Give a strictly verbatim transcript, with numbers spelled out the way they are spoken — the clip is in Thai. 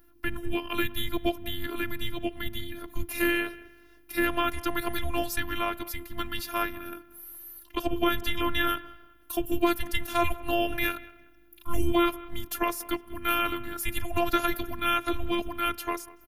เป็นห่วงอะไรดีก็บอกดีอะไรไม่ดีก็บอกไม่ดีนะครับคือแค่แค่มาที่จะไม่ทำให้ลูกน้องเสียเวลากับสิ่งที่มันไม่ใช่นะแล้วเขาบอกว่าจริงๆแล้วเนี่ยเขาพูดว่าจริงๆถ้าลูกน้องเนี่ยรู้ว่ามี trust กับหัวหน้าแล้วเนี่ยสิ่งที่ลูกน้องจะให้กับหัวหน้าถ้ารู้ว่าหัวหน้า trust